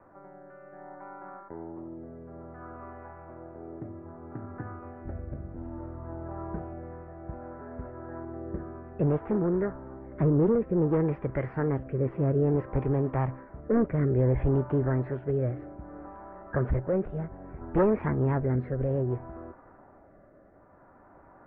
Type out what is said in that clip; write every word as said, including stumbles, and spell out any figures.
En este mundo hay miles de millones de personas que desearían experimentar un cambio definitivo en sus vidas. Con frecuencia piensan y hablan sobre ello.